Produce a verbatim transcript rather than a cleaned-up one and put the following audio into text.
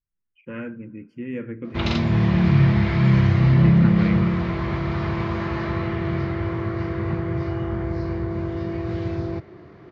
शायद नहीं देखी है या फिर कभी देखना पड़ेगा।